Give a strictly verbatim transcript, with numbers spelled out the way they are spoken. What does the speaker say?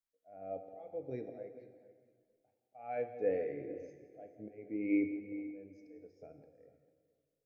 Uh, probably like five days, like maybe like a Wednesday to Sunday.